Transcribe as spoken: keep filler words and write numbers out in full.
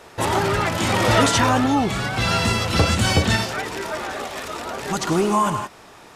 Where's Chanu? What's going on?